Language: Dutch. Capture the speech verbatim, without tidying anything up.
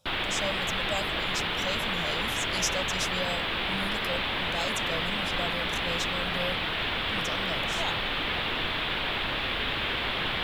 persoon met een beperking in zijn omgeving heeft, is dat dus weer moeilijker om bij te komen. Omdat je daar weer op gewezen wordt door iemand anders. Ja.